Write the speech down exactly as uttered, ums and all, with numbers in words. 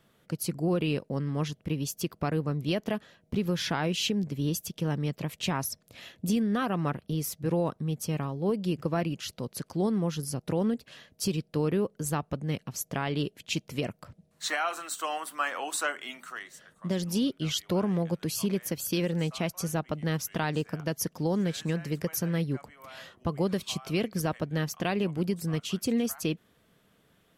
категории он может привести к порывам ветра, превышающим двести километров в час. Дин Нарамар из Бюро метеорологии говорит, что циклон может затронуть территорию Западной Австралии в четверг. Дожди и шторм могут усилиться в северной части Западной Австралии, когда циклон начнет двигаться на юг. Погода в четверг в Западной Австралии будет в значительной степени